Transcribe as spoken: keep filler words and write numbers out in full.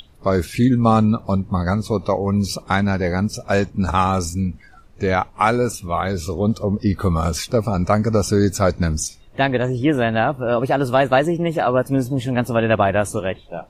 bei Vielmann und mal ganz unter uns einer der ganz alten Hasen, der alles weiß rund um E-Commerce. Stefan, danke, dass du dir die Zeit nimmst. Danke, dass ich hier sein darf. Ob ich alles weiß, weiß ich nicht, aber zumindest bin ich schon ganz so weit dabei, da hast du recht. Ja.